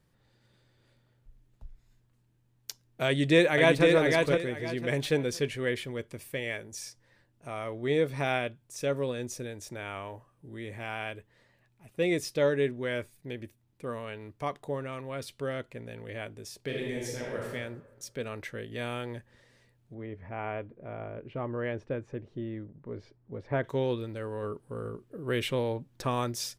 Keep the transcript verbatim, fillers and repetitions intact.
Uh, you did. I got to touch on this quickly because you mentioned the situation with the fans. Uh, we have had several incidents now. We had, I think it started with maybe throwing popcorn on Westbrook, and then we had the spitting incident where a fan spit on Trae Young. We've had uh, Jean-Marie Anstead said he was was heckled, and there were, were racial taunts.